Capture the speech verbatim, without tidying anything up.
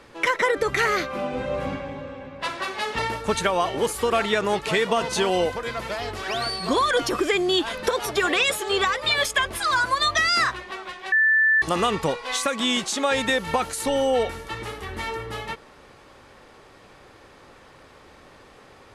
カカルトか。こちらはオーストラリアの競馬場。ゴール直前に突如レースに乱入したつわものが な, なんと下着いちまいで爆走。